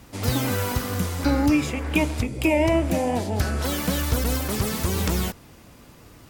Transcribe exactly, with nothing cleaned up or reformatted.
We should get together.